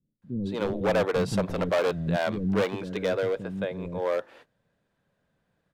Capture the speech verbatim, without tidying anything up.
you know, whatever it is, something about it um, rings together with a thing, or